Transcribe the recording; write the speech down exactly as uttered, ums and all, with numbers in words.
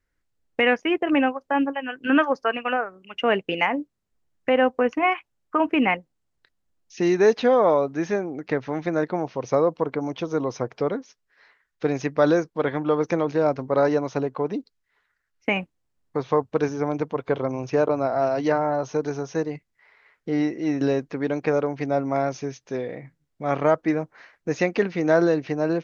Pero sí, terminó gustándole, no, no nos gustó ninguno de los dos mucho el final, pero pues, eh, fue un final. Sí, de hecho, dicen que fue un final como forzado porque muchos de los actores principales, por ejemplo, ves que en la última temporada ya no sale Cody, Sí, pues fue precisamente porque renunciaron a, a ya hacer esa serie y, y le tuvieron que dar un final más, este, más rápido. Decían que el final, el final